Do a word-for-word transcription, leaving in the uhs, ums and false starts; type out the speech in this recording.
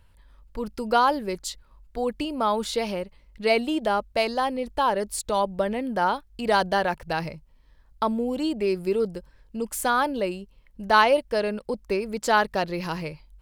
ਪੁਰਤਗਾਲ ਵਿੱਚ ਪੋਰਟੀਮਾਓ ਸ਼ਹਿਰ ਰੈਲੀ ਦਾ ਪਹਿਲਾ ਨਿਰਧਾਰਤ ਸਟਾਪ ਬਣਨ ਦਾ ਇਰਾਦਾ ਰੱਖਦਾ ਹੈ, ਅਮੂਰੀ ਦੇ ਵਿਰੁੱਧ ਨੁਕਸਾਨ ਲਈ ਦਾਇਰ ਕਰਨ ਉੱਤੇ ਵਿਚਾਰ ਕਰ ਰਿਹਾ ਹੈ।